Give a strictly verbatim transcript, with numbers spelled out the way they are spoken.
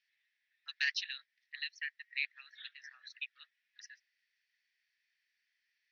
A bachelor, he lives at the great house with his housekeeper, Missus